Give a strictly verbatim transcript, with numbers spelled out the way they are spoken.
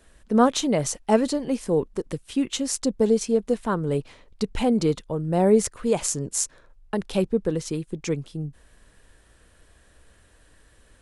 The Marchioness evidently thought that the future stability of the family depended on Mary's quiescence and capability for drinking.